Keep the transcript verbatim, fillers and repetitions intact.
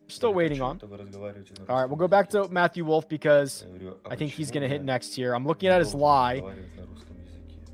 Still waiting on. All right, we'll go back to Matthew Wolf because I think he's going to hit next here. I'm looking at his lie.